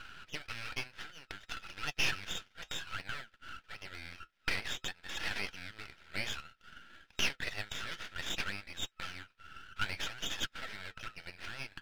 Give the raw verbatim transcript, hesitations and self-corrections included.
You are informed of the limitations of this, I know, when you engaged in this heavy army of reason. Cupid himself restrained his bow, and exhausted his quarrel upon you in vain.